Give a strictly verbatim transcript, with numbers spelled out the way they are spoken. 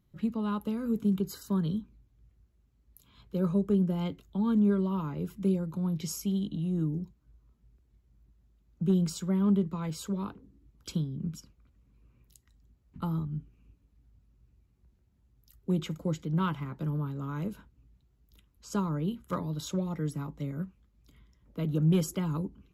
People out there who think it's funny. They're hoping that on your live, they are going to see you being surrounded by SWAT teams. Um, which, of course, did not happen on my live. Sorry for all the SWATers out there that you missed out